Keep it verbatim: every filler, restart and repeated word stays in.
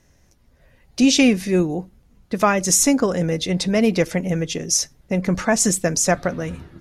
DjVu divides a single image into many different images, then compresses them separately.